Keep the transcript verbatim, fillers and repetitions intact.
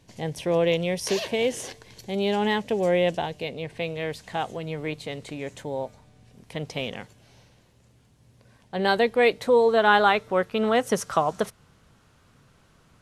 and throw it in your suitcase, and you don't have to worry about getting your fingers cut when you reach into your tool container. Another great tool that I like working with is called the